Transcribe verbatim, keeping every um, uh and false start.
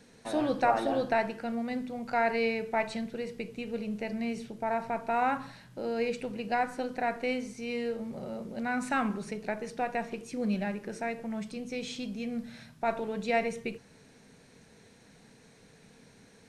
Absolut, absolut. Adică în momentul în care pacientul respectiv îl internezi sub parafa ta, ești obligat să-l tratezi în ansamblu, să-i tratezi toate afecțiunile, adică să ai cunoștințe și din patologia respectivă.